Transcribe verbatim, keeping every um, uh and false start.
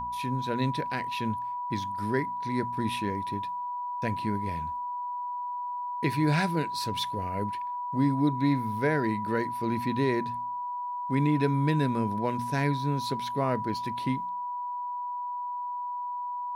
questions and interaction is greatly appreciated. Thank you again. If you haven't subscribed, we would be very grateful if you did. We need a minimum of one thousand subscribers to keep